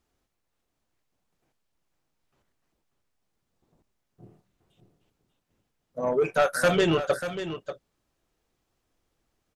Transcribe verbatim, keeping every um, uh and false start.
اه، وانت هتخمن وانت خمن وانت